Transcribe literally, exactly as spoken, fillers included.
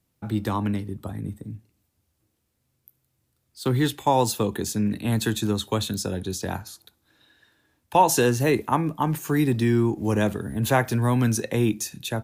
be dominated by anything. So here's Paul's focus in answer to those questions that I just asked. Paul says, hey, I'm I'm free to do whatever. In fact, in Romans eight, chapter